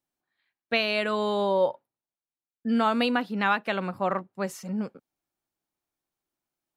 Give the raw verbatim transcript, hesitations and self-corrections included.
pero no me imaginaba que a lo mejor, pues, en